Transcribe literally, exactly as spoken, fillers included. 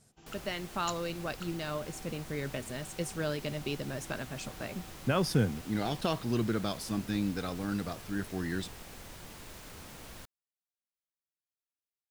But then following what you know is fitting for your business is really going to be the most beneficial thing. Nelson. You know, I'll talk a little bit about something that I learned about three or four years